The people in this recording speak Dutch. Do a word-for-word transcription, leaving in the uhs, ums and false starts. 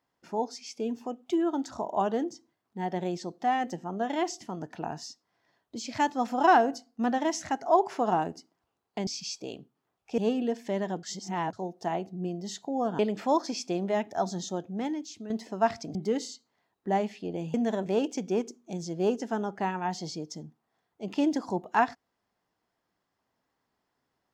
volgsysteem voortdurend geordend naar de resultaten van de rest van de klas. Dus je gaat wel vooruit, maar de rest gaat ook vooruit. En het systeem. Hele verdere schooltijd minder scoren. Het leerling-volgsysteem werkt als een soort management-verwachting. Dus blijf je de kinderen weten dit en ze weten van elkaar waar ze zitten. Een kind in groep acht